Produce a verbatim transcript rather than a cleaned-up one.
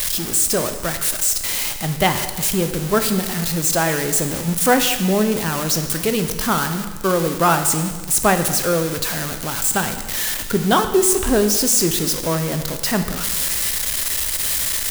He was still at breakfast, and that, if he had been working at his diaries in the fresh morning hours and forgetting the time, early rising, in spite of his early retirement last night, could not be supposed to suit his oriental temper.